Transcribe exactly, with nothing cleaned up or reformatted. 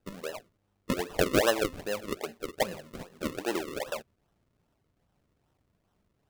وتحولها للأجسام وتنتقل من الغدو